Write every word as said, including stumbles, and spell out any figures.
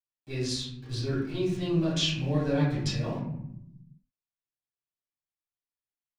Is is there anything much more that I could tell?